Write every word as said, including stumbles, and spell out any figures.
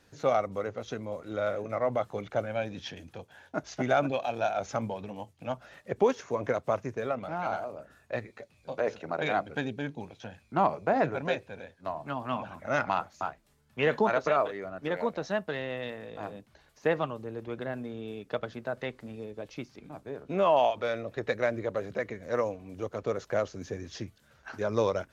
Arbore facemmo la, una roba col Carnevale di Cento, sfilando alla, a San Bodromo, no? E poi ci fu anche la partitella al Maracanã. Ah, eh, oh, vecchio Maracanã. Mi prendi per il culo, cioè. No, bello. Permettere. No, no, no. no ma, mai. Mi racconta, sempre, bravo, mi racconta sempre ah. Stefano delle tue grandi capacità tecniche calcistiche. Ah, vero. No, beh, che te grandi capacità tecniche. Ero un giocatore scarso di Serie C di allora.